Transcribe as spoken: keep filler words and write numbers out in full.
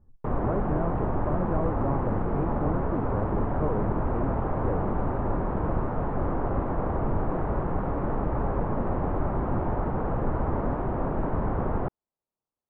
Right now, get five dollars off an eight corner pizza with code eight save.